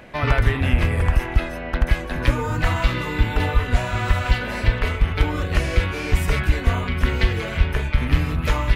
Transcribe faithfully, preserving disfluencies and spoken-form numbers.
L'avenir.